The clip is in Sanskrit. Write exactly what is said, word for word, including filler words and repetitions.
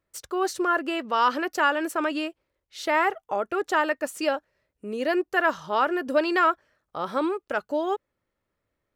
वेस्ट् कोस्ट् मार्गे वाहनचालनसमये शेर् आटोचालकस्य निरन्तरहार्न् ध्वनिना अहं प्रकोप